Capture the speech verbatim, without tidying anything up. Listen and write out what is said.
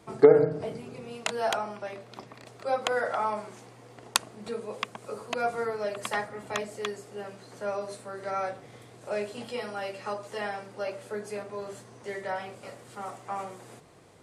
Good. I think it means that um like whoever um devo whoever like sacrifices themselves for God, like he can like help them. Like for example, if they're dying from um